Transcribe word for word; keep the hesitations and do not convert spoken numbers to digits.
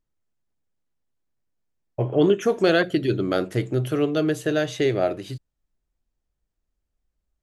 Bak, onu çok merak ediyordum ben. Teknoturun'da mesela şey vardı. Hiç